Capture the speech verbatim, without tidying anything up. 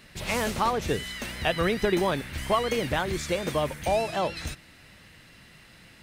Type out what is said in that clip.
and polishes. At Marine thirty-one, quality and value stand above all else.